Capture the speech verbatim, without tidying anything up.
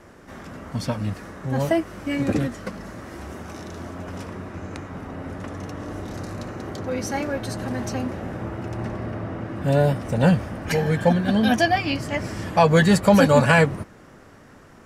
What's happening? All Nothing. Right? Yeah, you're okay. Good. What were you saying? We were just commenting. Uh, I don't know. What were we commenting on? I don't know. You said. Oh, we're just commenting on how